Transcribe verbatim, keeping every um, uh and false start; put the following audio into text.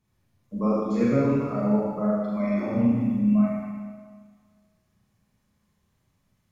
About eleven, I walked back to my home in my